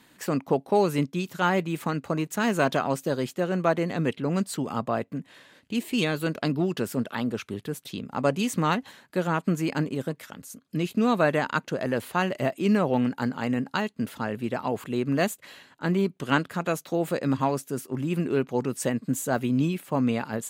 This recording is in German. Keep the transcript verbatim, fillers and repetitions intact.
und Coco sind die drei, die von Polizeiseite aus der Richterin bei den Ermittlungen zuarbeiten. Die vier sind ein gutes und eingespieltes Team. Aber diesmal geraten sie an ihre Grenzen. Nicht nur, weil der aktuelle Fall Erinnerungen an einen alten Fall wieder aufleben lässt, an die Brandkatastrophe im Haus des Olivenölproduzenten Savigny vor mehr als